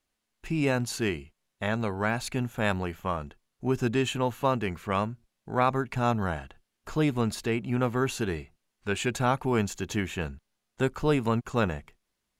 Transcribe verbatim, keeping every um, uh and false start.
P N C, and the Raskin Family Fund, with additional funding from Robert Conrad, Cleveland State University, the Chautauqua Institution, the Cleveland Clinic,